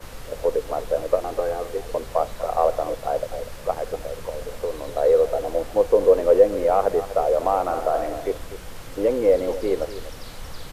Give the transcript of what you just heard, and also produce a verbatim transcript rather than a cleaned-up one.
Futismatseja, mutta onhan toi ihan viskon paska alkanut aika kahdeksantoista sunnuntai-iltana. Mut tuntuu niinku jengi ahdistaa jo maanantai, niin jengi ei niinku kiinnostaa.